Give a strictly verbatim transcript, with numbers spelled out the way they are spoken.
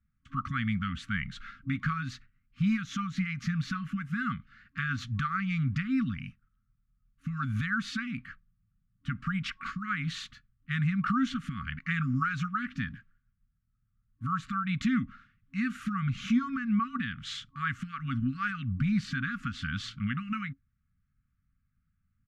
proclaiming those things because he associates himself with them as dying daily for their sake to preach Christ and him crucified and resurrected. Verse thirty-two, if from human motives I fought with wild beasts at Ephesus, and we don't know